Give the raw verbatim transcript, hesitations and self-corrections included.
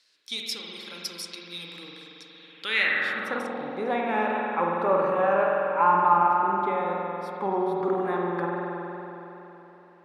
Ti, co umí francouzsky, mě nebudou být. To je švýcarský designér, autor her a má na frontě spolu s Brunem